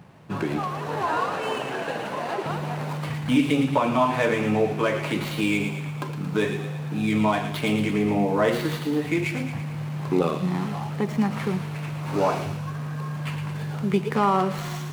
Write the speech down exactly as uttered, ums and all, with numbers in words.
be. Do you think by not having more black kids here that you might tend to be more racist in the future? No. No, that's not true. Why? Because